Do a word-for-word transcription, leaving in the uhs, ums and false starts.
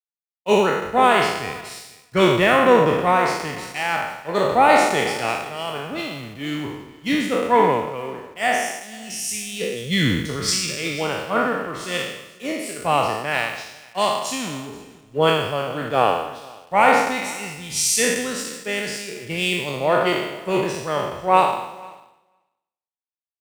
over at PrizePicks. Go download the PrizePicks app or go to prize picks dot com, and when you do, use the promo code S E C U to receive a one hundred percent instant deposit match up to one hundred dollars. PrizePicks is the simplest fantasy game on the market, focused around prop